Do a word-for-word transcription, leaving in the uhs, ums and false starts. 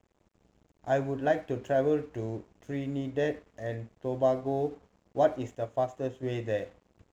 I would like to travel to Trinidad and Tobago what is the fastest way there